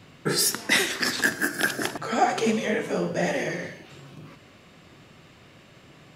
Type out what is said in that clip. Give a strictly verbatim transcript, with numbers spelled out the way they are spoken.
Girl, I came here to feel better.